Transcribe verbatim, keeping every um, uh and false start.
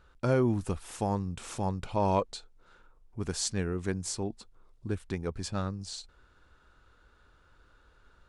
Oh, the fond, fond heart! With a sneer of insult, lifting up his hands.